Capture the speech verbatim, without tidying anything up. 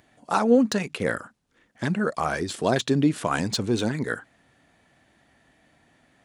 I won't take care." And her eyes flashed in defiance of his anger.